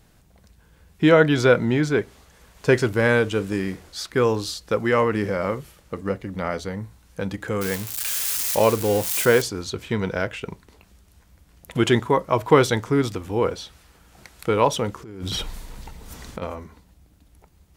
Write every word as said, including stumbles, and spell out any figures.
He argues that music takes advantage of the skills that we already have of recognizing and decoding audible traces of human action, which of course includes the voice, but it also includes um,